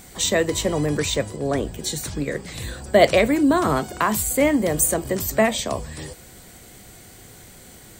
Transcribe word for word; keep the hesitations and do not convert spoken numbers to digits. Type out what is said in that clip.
show the channel membership link. It's just weird. But every month I send them something special.